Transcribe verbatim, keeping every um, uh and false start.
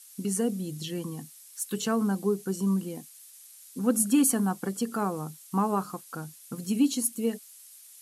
Без обид, Женя. Стучал ногой по земле. Вот здесь она протекала, Малаховка, в девичестве